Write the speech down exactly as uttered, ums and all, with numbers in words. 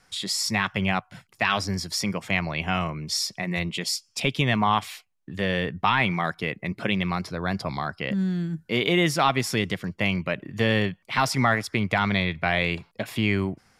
just snapping up thousands of single family homes and then just taking them off the buying market and putting them onto the rental market. Mm. It, it is obviously a different thing, but the housing market's being dominated by a few